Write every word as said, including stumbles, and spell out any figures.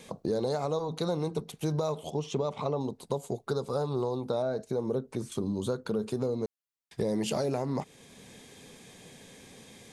يعني هي حلاوه كده ان انت بتبتدي بقى تخش بقى في حاله من التدفق كده، فاهم؟ لو انت قاعد كده مركز في المذاكره كده، يعني مش عايل هم